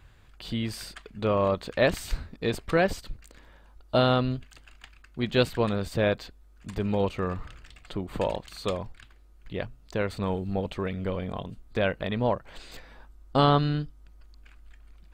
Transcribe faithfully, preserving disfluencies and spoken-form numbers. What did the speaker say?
keys.s is pressed, um, we just want to set the motor to false. So yeah, there's no motoring going on there anymore. Um,